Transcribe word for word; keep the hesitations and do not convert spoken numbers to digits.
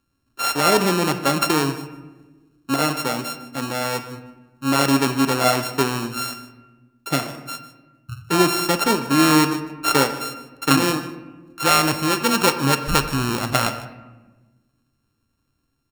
slide him in a bunch of nonsense and then not even utilize his talent. It was such a weird choice. I mean, John, if you're going to get nitpicky about